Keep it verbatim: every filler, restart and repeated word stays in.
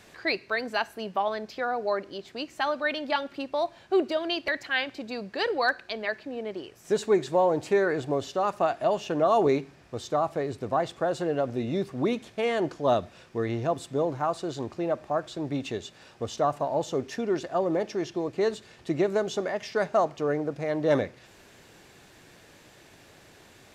Creek brings us the Volunteer Award each week, celebrating young people who donate their time to do good work in their communities. This week's volunteer is Mustafa El-Shanawi. Mustafa is the vice president of the Youth We Can Club, where he helps build houses and clean up parks and beaches. Mustafa also tutors elementary school kids to give them some extra help during the pandemic.